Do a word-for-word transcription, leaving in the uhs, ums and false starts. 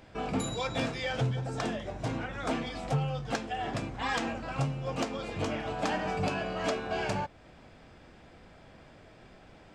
What did the elephant say? I don't know. When he swallowed the cat, and the mountain woman was a cat. That is my life back.